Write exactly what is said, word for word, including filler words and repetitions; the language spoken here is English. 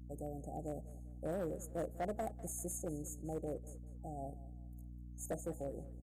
they go into other areas. But what about the systems made it uh, special for you?